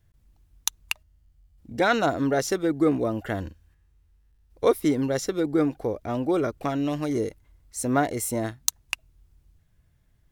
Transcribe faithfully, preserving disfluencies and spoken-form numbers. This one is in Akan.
Ghana Mmarahyɛbaguam wɔ Nkran. Ofi Mmarahyɛbaguam kɔ Angola kwan no ho yɛ sema esia.